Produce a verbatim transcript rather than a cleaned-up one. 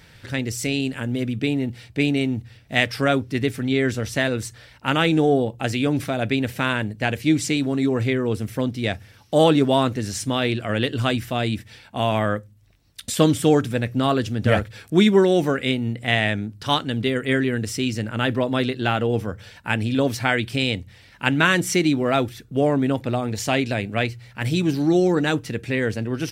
kind of scene and maybe being in being in uh, throughout the different years ourselves. And I know as a young fella being a fan that if you see one of your heroes in front of you, all you want is a smile or a little high five or some sort of an acknowledgement. Yeah. We were over in um, Tottenham there earlier in the season, and I brought my little lad over, and he loves Harry Kane. And Man City were out warming up along the sideline, right? And he was roaring out to the players, and they were just